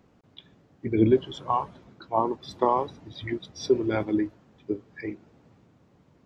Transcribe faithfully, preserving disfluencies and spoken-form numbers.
In religious art, a crown of stars is used similarly to the halo.